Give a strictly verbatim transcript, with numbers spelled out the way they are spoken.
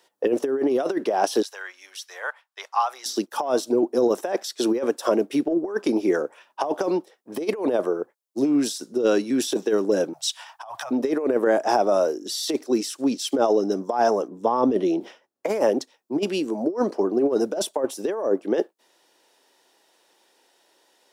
And if there are any other gases that are used there, they obviously cause no ill effects because we have a ton of people working here. How come they don't ever lose the use of their limbs? How come they don't ever have a sickly, sweet smell and then violent vomiting? And maybe even more importantly, one of the best parts of their argument,